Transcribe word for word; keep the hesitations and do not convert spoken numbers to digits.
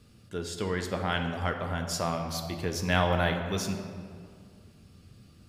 the stories behind and the heart behind songs, because now when I listen